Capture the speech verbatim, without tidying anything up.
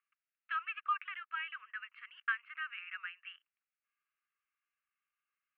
తొమ్మిది కోట్ల రూపాయలు ఉండవచ్చని అంచనా వేయడమైంది.